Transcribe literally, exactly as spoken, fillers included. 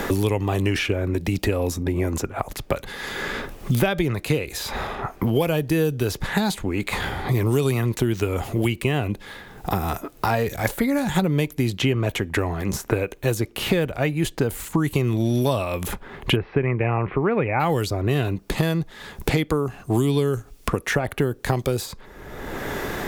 the little minutia and the details and the ins and outs. But that being the case, what I did this past week and really in through the weekend, uh, I, I figured out how to make these geometric drawings that as a kid I used to freaking love, just sitting down for really hours on end, pen, paper, ruler, protractor, compass,